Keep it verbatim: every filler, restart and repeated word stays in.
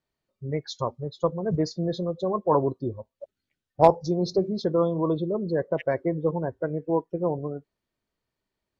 Next hop next hop মানে destination হচ্ছে আমার পরবর্তী হপ। হপ জিনিসটা কি সেটা আমি বলেছিলাম যে একটা প্যাকেট যখন একটা নেটওয়ার্ক থেকে অন্য